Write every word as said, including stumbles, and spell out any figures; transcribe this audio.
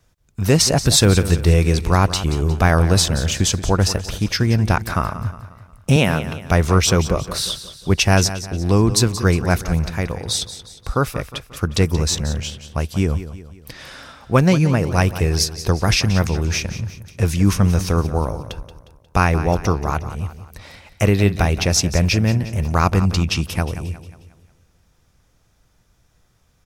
This episode of The Dig is brought to you by our listeners who support us at patreon dot com and by Verso Books, which has loads of great left-wing titles, perfect for Dig listeners like you. One that you might like is The Russian Revolution, A View from the Third World, by Walter Rodney, edited by Jesse Benjamin and Robin D G Kelly.